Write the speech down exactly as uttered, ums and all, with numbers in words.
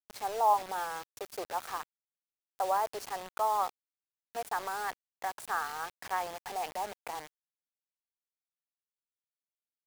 ฉันลองมาสุดๆแล้วค่ะแต่ว่าดิฉันก็ไม่สามารถรักษาใครในแผนกได้เหมือนกัน